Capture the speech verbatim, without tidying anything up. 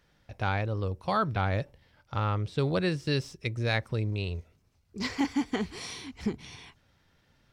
diet, a low-carb diet. Um, so what does this exactly mean?